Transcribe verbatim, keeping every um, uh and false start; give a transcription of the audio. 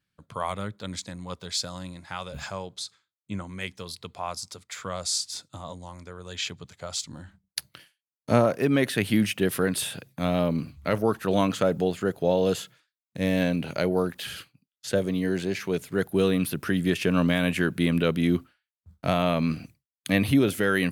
their product, understand what they're selling, and how that helps, you know, make those deposits of trust uh, along their relationship with the customer? Uh, it makes a huge difference. Um, I've worked alongside both Rick Wallace, and I worked seven years-ish with Rick Williams, the previous general manager at B M W. Um, and he was very